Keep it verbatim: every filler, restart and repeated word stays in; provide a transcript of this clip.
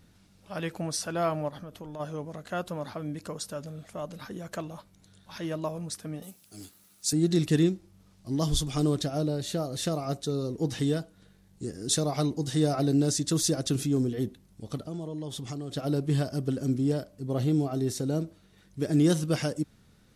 عليكم السلام ورحمة الله وبركاته. مرحبا بك أستاذنا الفاضل، حياك الله وحيا الله المستمعين. سيدي الكريم، الله سبحانه وتعالى شرعت الأضحية شرع الأضحية على الناس توسعة في يوم العيد، وقد أمر الله سبحانه وتعالى بها أبا الأنبياء إبراهيم عليه السلام بأن يذبح